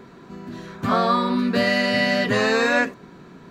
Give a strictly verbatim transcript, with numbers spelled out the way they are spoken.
I'm better.